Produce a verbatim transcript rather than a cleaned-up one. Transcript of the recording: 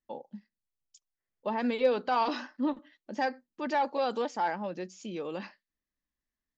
哦，我还没有到，我才不知道过了多少，然后我就弃游了。